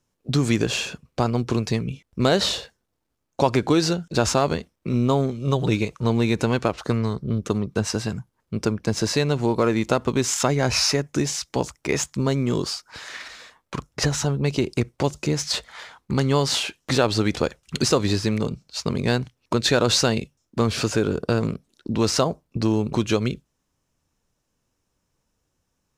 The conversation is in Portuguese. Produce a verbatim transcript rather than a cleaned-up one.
Dúvidas? Pá, não me perguntem a mim. Mas, qualquer coisa, já sabem, não, não me liguem. Não me liguem também, pá, porque eu não estou muito nessa cena. Não estou muito nessa cena. Vou agora editar para ver se sai às sete esse podcast manhoso. Porque já sabem como é que é. É podcasts manhosos que já vos habituei. Isto é o vigésimo nono, se não me engano. Quando chegar aos cem, vamos fazer um, doação do Kujomi.